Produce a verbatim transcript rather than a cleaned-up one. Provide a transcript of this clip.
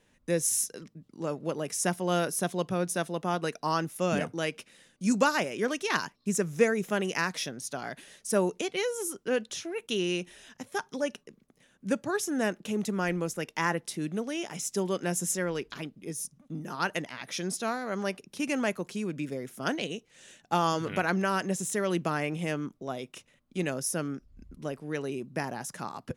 this what like cephala cephalopod cephalopod like on foot, yeah. like you buy it. You're like, yeah, he's a very funny action star. So it is uh, tricky. I thought like the person that came to mind most like attitudinally, I still don't necessarily, I is not an action star. I'm like, Keegan-Michael Key would be very funny, um, mm-hmm. but I'm not necessarily buying him like, you know, some like really badass cop.